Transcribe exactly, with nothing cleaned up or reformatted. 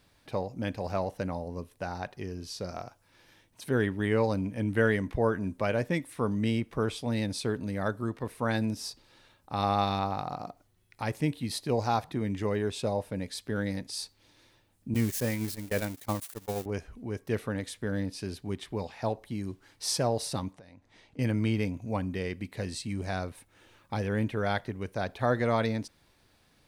mental health and all of that is, uh, it's very real and, and very important. But I think for me personally, and certainly our group of friends, uh, I think you still have to enjoy yourself and experience new things and get uncomfortable with, with different experiences, which will help you sell something in a meeting one day because you have either interacted with that target audience